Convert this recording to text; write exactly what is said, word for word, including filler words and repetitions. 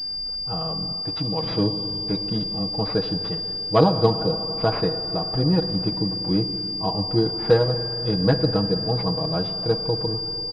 euh, petits morceaux et qui on, qu'on sèche bien. Voilà, donc ça c'est la première idée que vous pouvez, euh, on peut faire et mettre dans des bons emballages très propres